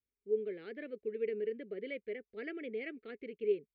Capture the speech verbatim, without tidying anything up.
உங்கள் ஆதரவு குழுவிடமிருந்து பதிலைப் பெற பல மணி நேரம் காத்திருக்கிறேன்.